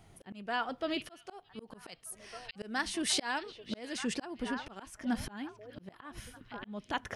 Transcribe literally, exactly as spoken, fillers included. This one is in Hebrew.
אני באה עוד פעם לתפוס אותו, והוא קופץ. ומשהו שם, באיזשהו שלב, הוא פשוט פרס כנפיים, ואף מוטט